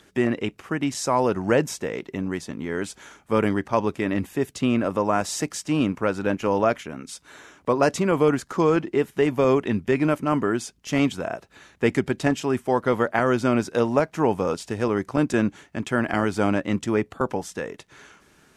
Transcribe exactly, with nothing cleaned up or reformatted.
been a pretty solid red state in recent years, voting Republican in fifteen of the last sixteen presidential elections. But Latino voters could, if they vote in big enough numbers, change that. They could potentially fork over Arizona's electoral votes to Hillary Clinton and turn Arizona into a purple state.